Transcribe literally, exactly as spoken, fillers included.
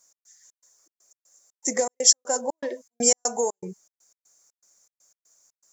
Ты говоришь алкоголь, мне огонь.